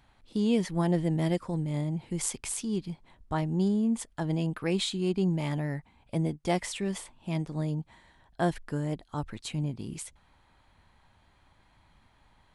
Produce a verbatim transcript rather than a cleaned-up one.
He is one of the medical men who succeed by means of an ingratiating manner in the dexterous handling of good opportunities.